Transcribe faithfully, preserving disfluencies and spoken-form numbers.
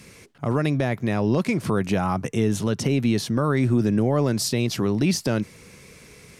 A running back now looking for a job is Latavius Murray, who the New Orleans Saints released on